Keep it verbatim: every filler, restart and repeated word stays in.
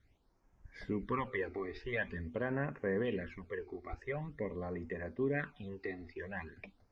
Su propia poesía temprana revela su preocupación por la literatura intencional.